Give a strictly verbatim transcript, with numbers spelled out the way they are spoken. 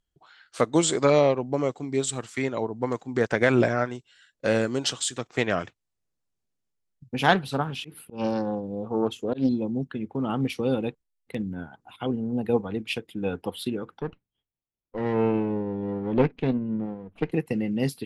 فالجزء ده ربما يكون بيظهر فين، او ربما يكون بيتجلى يعني آه، من شخصيتك فين يا علي؟ مش عارف بصراحة يا شريف، آه، هو سؤال ممكن يكون عام شوية، ولكن أحاول إن أنا أجاوب عليه بشكل تفصيلي أكتر. آه، ولكن فكرة إن الناس